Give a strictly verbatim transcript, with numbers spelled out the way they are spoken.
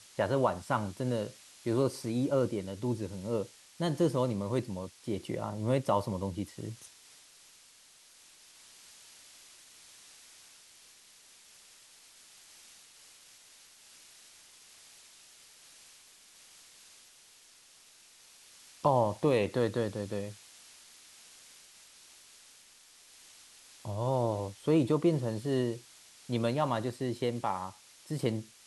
假设晚上真的，比如说十一二点了，肚子很饿，那这时候你们会怎么解决啊？你们会找什么东西吃？哦，对对对对对，哦，所以就变成是你们要么就是先把之前